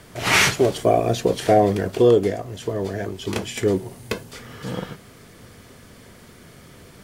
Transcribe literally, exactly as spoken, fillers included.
That's what's foul, that's what's fouling our plug out. That's why we're having so much trouble.